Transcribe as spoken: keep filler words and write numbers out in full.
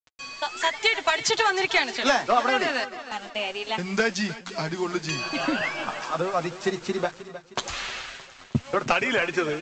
സത്യമായിട്ട് പഠിച്ചിട്ട് വന്നിരിക്കുകയാണ്. എന്താ ജി അടികൊള്ളു ജി? അത് അതിച്ചിരി തടിയിൽ അടിച്ചത്.